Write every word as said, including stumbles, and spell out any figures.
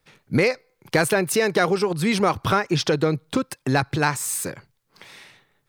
Mais, qu'à cela ne tienne, car aujourd'hui, je me reprends et je te donne toute la place.